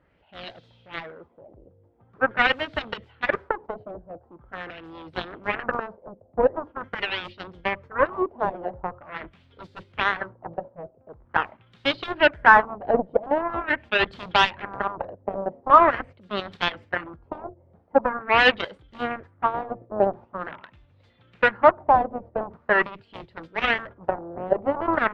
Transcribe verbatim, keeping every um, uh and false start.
pay acquire for you. Regardless of the type of fishing hook you plan on using, one of the most important considerations before you tie the hook on is the size of the hook itself. Fishing hook sizes are generally referred to by a number, from the smallest being size thirty-two to the largest being size nineteen. For hook sizes from thirty-two to one, the larger the number,